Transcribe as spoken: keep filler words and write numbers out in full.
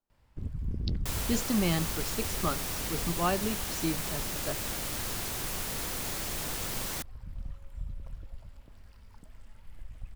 His demand for six months was widely perceived as excessive.